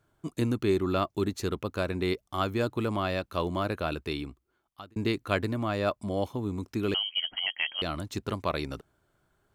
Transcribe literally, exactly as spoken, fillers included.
എന്നു പേരുള്ള ഒരു ചെറുപ്പക്കാരന്റെ അവ്യാകുലമായ കൗമാരകാലത്തെയും അതിന്റെ കഠിനമായ മോഹവിമുക്തികളെയുമാണ് ചിത്രം പറയുന്നത്.